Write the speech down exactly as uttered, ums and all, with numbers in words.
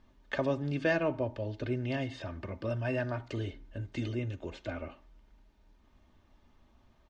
Cafodd nifer o bobl driniaeth am broblemau anadlu yn dilyn y gwrthdaro.